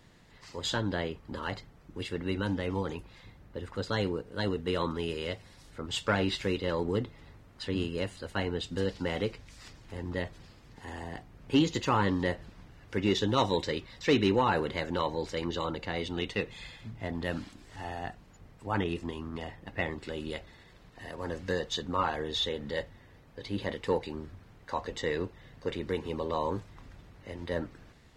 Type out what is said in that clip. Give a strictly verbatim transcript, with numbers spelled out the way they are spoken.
or Sunday night, which would be Monday morning, but of course they would, they would be on the air from Spray Street, Elwood, three E F, the famous Burt Maddock, and uh, uh, he used to try and uh, produce a novelty. three B Y would have novel things on occasionally too, and um, uh, one evening uh, apparently uh, uh, one of Burt's admirers said uh, that he had a talking cockatoo, could he bring him along, and um,